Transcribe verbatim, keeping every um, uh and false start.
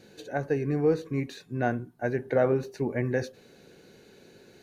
Just as the universe needs none as it travels through endless